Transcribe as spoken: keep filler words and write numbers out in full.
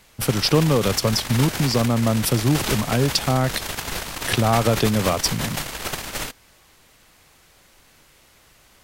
eine Viertelstunde oder zwanzig Minuten, sondern man versucht im Alltag klarer Dinge wahrzunehmen.